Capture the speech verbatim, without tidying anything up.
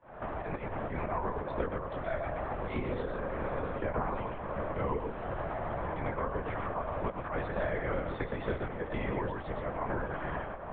and they do not replace their garbage bag. These generally go in the garbage with a price tag of sixty-seven fifty or sixty-five hundred.